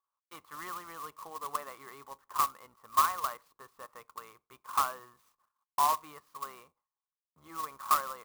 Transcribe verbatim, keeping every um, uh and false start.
it's really, really cool the way that you're able to come into my life specifically, because obviously you and Carly